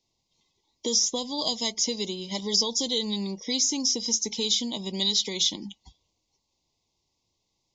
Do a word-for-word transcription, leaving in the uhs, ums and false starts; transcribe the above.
This level of activity had resulted in an increasing sophistication of administration.